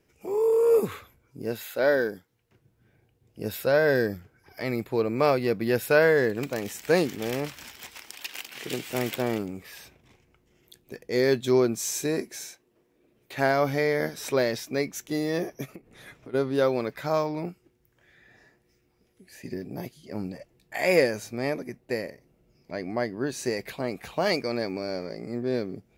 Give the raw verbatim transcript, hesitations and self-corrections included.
Ooh, yes, sir. Yes, sir. I ain't even pulled them out yet, but yes, sir. Them things stink, man. Look at them thing things. The Air Jordan six. Cow hair slash snake skin. Whatever y'all want to call them. You see the Nike on the ass, man. Look at that. Like Mike Rich said, clank, clank on that mother. You feel me?